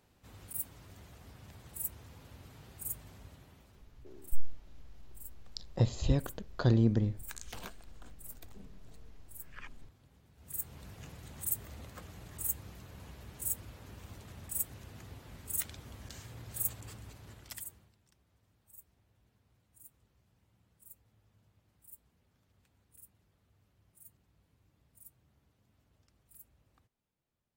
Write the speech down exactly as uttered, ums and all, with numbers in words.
Эффект колибри.